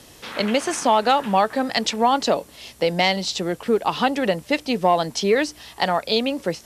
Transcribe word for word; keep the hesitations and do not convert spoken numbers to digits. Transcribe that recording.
In Mississauga, Markham, and Toronto, they managed to recruit one hundred fifty volunteers and are aiming for